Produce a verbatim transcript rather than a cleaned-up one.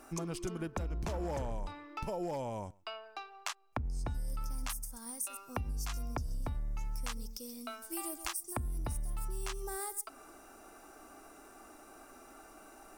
In meiner Stimme lebt deine Power, Power. Schnee glänzt weiß und ich bin die Königin. Wie du bist, nein, es darf niemals